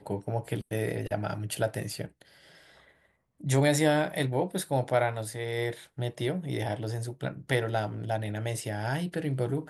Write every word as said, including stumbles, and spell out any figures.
tampoco como que le llamaba mucho la atención. Yo me hacía el bobo pues como para no ser metido y dejarlos en su plan, pero la, la nena me decía, ay, pero involúcrate.